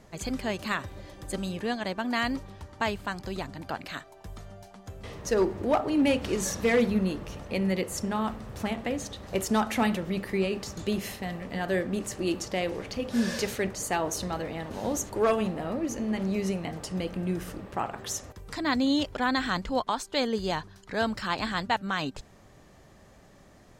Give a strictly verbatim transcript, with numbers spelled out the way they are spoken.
เช่นเคยค่ะจะมีเรื่องอะไรบ้างนั้นไปฟังตัวอย่างกันก่อนค่ะ So what we make is very unique in that it's not plant-based. It's not trying to recreate beef and, and other meats we eat today. We're taking different cells from other animals, growing those, and then using them to make new food products. ขณะนี้ร้านอาหารทั่วออสเตรเลียเริ่มขายอาหารแบบใหม่